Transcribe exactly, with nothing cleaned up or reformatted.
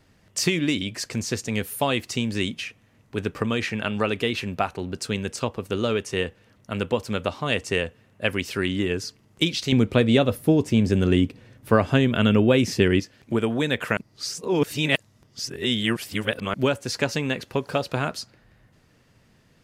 Two leagues consisting of five teams each, with the promotion and relegation battle between the top of the lower tier and the bottom of the higher tier every three years. Each team would play the other four teams in the league for a home and an away series, with a winner crown. Worth discussing next podcast, perhaps?